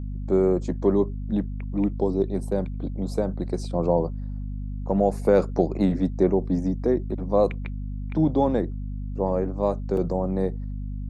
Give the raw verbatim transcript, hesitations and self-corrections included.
Tu peux, tu peux lui, lui poser une simple, une simple question, genre comment faire pour éviter l'obésité. Il va tout donner. Genre, il va te donner